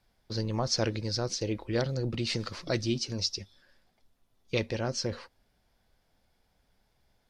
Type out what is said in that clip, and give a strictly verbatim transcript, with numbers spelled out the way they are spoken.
заниматься организацией регулярных брифингов о деятельности и операциях